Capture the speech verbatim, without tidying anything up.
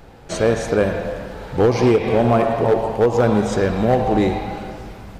Sestre Božije pozajmice mogli